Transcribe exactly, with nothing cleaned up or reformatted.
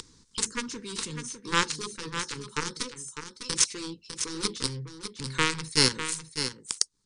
His contributions largely focused on politics, history, religion, and current affairs.